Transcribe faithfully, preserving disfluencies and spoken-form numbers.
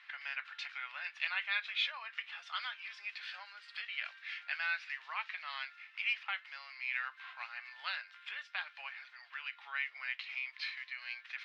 recommend a particular lens, and I can actually show it because I'm not using it to film this video, and that is the Rokinon eighty-five millimeter prime lens. This bad boy has been really great when it came to doing different